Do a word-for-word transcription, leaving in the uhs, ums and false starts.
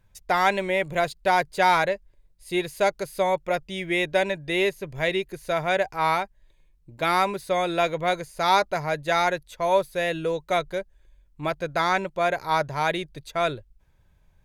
स्थानमे भ्रष्टाचार' शीर्षक सँ प्रतिवेदन देश भरिक शहर आ गाम सँ लगभग सात हजार छओ सए लोकक मतदान पर आधारित छल।